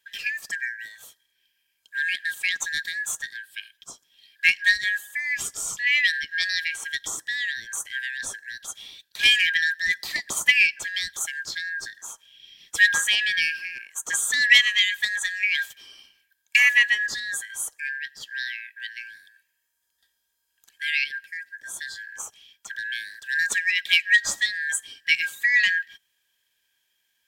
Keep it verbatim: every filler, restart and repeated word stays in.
we have to move on the front and against the front. But when our first slow in the universe of experiments over recent months, Caleb and I can start to make some changes, to examine our hearts, to see whether there are things on earth other than Jesus on which we rely. There are important decisions to be made. We need to work out which things that are fallen